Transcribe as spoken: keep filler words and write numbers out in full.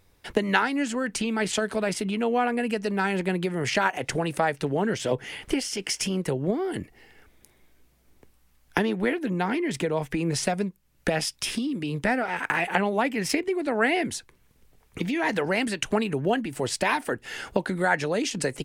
The Niners were a team I circled. I said, you know what? I'm going to get the Niners. I'm going to give them a shot at twenty-five to one or so. They're sixteen to one. I mean, where did the Niners get off being the seventh best team, being better? I, I don't like it. The same thing with the Rams. If you had the Rams at twenty to one before Stafford, well, congratulations. I think